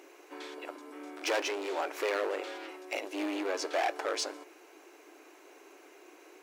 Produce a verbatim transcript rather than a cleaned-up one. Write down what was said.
you know, judging you unfairly and view you as a bad person.